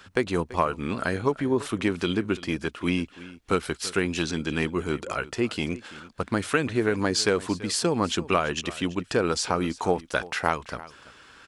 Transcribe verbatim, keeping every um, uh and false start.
Beg your pardon, I hope you will forgive the liberty that we, perfect strangers in the neighborhood, are taking, but my friend here and myself would be so much obliged if you would tell us how you caught that trout.